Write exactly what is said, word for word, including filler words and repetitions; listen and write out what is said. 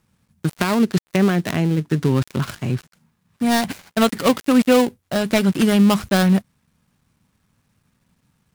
de vrouwelijke stem uiteindelijk de doorslag geeft. Ja, en wat ik ook sowieso, uh, kijk, want iedereen mag daar